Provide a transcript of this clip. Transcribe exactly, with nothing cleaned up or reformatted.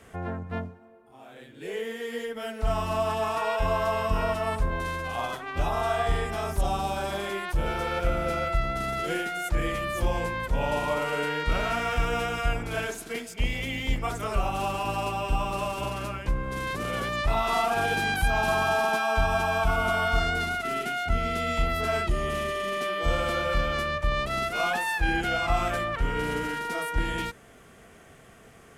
Ein Leben lang an deiner Seite bringt's mich zum Träumen, lässt mich niemals allein. Durch all die Zeit, die ich nie verlieren, was für ein Glück, das mich